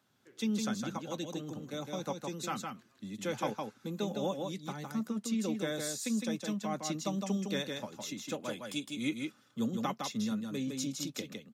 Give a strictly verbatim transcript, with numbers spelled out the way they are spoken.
精神以及我哋共同嘅開拓精神，而最後令到我以大家都知道嘅星際爭霸戰當中嘅台詞作為結語，勇踏前人未知之境。